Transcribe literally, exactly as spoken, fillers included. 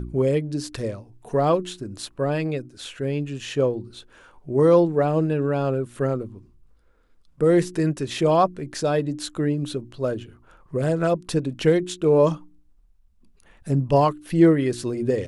wagged his tail, crouched and sprang at the stranger's shoulders, whirled round and round in front of him, burst into sharp, excited screams of pleasure, ran up to the church door, and barked furiously there.